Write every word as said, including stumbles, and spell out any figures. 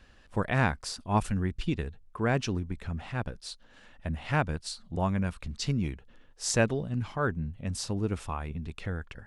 For acts, often repeated, gradually become habits, and habits, long enough continued, settle and harden and solidify into character.